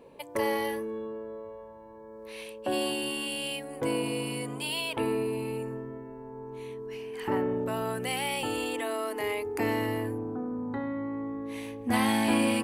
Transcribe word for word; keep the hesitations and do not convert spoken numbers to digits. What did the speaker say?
약간 힘든 일은 왜 한 번에 일어날까? 나에게